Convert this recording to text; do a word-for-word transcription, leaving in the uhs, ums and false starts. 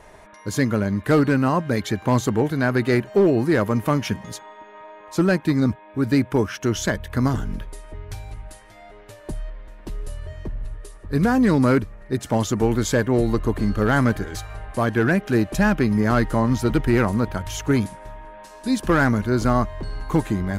A single encoder knob makes it possible to navigate all the oven functions, selecting them with the Push to Set command. In manual mode, it's possible to set all the cooking parameters by directly tapping the icons that appear on the touch screen. These parameters are cooking method,